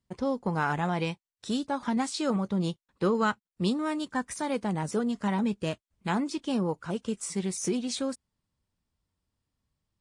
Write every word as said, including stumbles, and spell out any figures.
瞳子が現れ、聞いた話をもとに、童話、民話に隠された謎に絡めて、難事件を解決する推理小説。